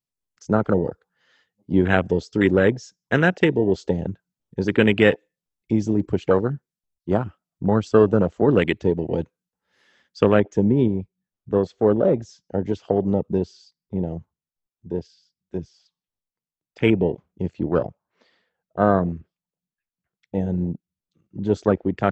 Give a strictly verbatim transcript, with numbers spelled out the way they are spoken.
It's not going to work. You have those three legs, and that table will stand. Is it going to get easily pushed over? Yeah, more so than a four-legged table would. So, like, to me, those four legs are just holding up this, you know, this this table, if you will. Um, and just like we talked